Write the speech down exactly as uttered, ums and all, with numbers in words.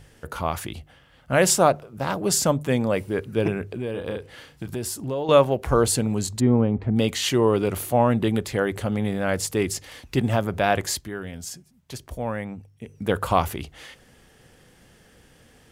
or coffee. And I just thought that was something like that that, it, that, it, that this low-level person was doing to make sure that a foreign dignitary coming to the United States didn't have a bad experience just pouring their coffee.